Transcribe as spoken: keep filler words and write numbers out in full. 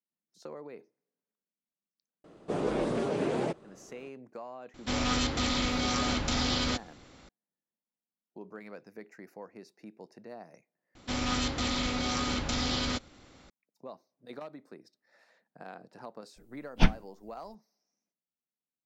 So are we. And the same God who will bring about the victory for his people today. Well, may God be pleased uh, to help us read our Bibles well,